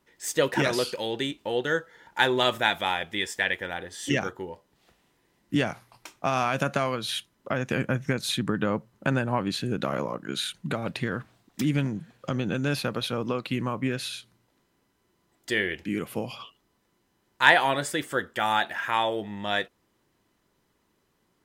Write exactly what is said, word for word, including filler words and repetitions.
still kind of yes. looked oldie, older. I love that vibe. The aesthetic of that is super yeah. cool. Yeah. Uh, I thought that was, I, th- I think that's super dope. And then obviously the dialogue is god tier. Even, I mean, in this episode, Loki, Mobius. Dude. Beautiful. I honestly forgot how much